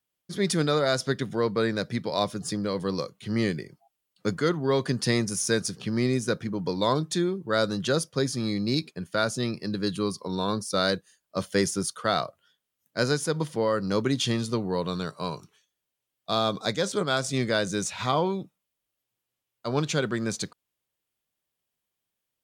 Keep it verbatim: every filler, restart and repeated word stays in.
This brings me to another aspect of world building that people often seem to overlook: community. A good world contains a sense of communities that people belong to, rather than just placing unique and fascinating individuals alongside a faceless crowd. As I said before, nobody changes the world on their own. Um, I guess what I'm asking you guys is how, I want to try to bring this to